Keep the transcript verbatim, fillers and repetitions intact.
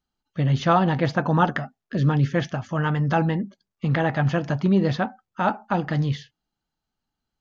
Per això, en aquesta comarca es manifesta fonamentalment, encara que amb certa timidesa, a Alcanyís.